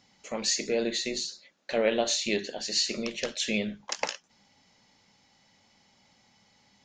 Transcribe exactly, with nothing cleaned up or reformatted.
from Sibelius' "Karela Suite" as his signature tune.